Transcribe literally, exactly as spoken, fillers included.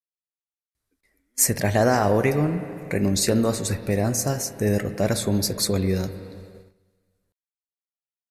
Se traslada a Oregon, renunciando a sus esperanzas de derrotar su homosexualidad.